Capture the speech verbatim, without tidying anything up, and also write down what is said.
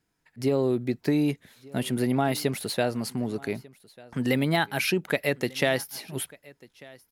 делаю биты, в общем, занимаюсь всем, что связано с музыкой. Для меня ошибка — это часть